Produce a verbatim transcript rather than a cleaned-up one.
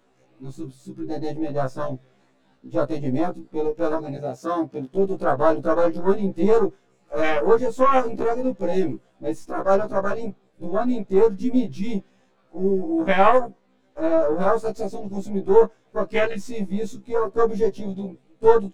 no superintendente de mediação de atendimento, pela, pela organização, pelo todo o trabalho, o trabalho de um ano inteiro. É, hoje é só a entrega do prêmio, mas esse trabalho é o trabalho do ano inteiro de medir o, o, real, é, o real satisfação do consumidor com aquele serviço que é o, que é o objetivo do todo